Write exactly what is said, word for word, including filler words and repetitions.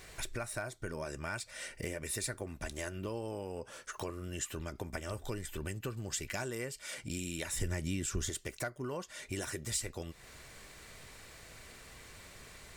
las plazas, pero además eh, a veces acompañando con instrum- acompañados con instrumentos musicales, y hacen allí sus espectáculos y la gente se con